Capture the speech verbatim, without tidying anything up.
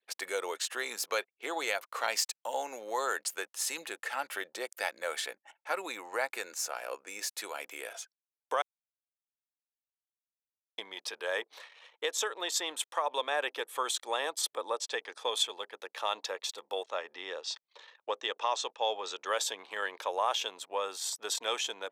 to go to extremes, but here we have Christ's own words that seem to contradict that notion. How do we reconcile these two ideas? Me today. It certainly seems problematic at first glance, but let's take a closer look at the context of both ideas. What the Apostle Paul was addressing here in Colossians was this notion that